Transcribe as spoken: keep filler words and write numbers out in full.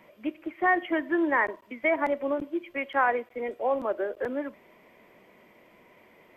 bitkisel çözümle bize hani bunun hiçbir çaresinin olmadığı, ömür